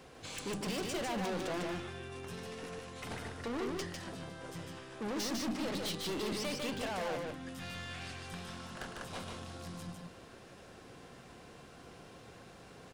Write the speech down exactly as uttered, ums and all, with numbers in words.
И третья работа. Тут высшие перчики и всякие травы.